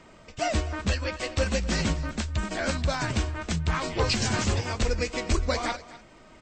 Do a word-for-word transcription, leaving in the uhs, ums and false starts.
El wicked, el wicked, everybody. I'm working on it. I'm gonna make it good, wake up.